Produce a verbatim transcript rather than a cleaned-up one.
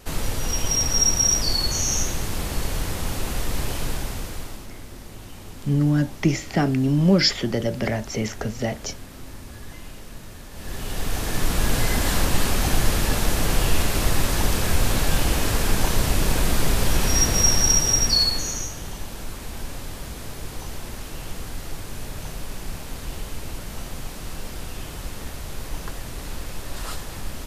Ну а ты сам не можешь сюда добраться и сказать?